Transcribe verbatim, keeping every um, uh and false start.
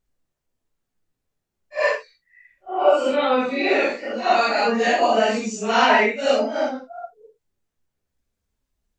Nossa, não, eu fiquei, eu tava acabando de acordar de um desmaio, então.